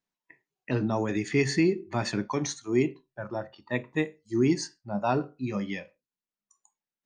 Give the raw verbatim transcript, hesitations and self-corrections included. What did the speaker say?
El nou edifici va ser construït per l'arquitecte Lluís Nadal i Oller.